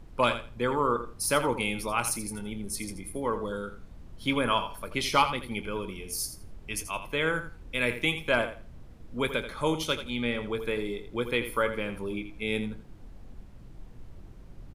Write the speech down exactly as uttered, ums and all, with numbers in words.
But there were several games last season and even the season before where he went off. Like, his shot-making ability is is up there. And I think that with a coach like Ime and with a with a Fred VanVleet in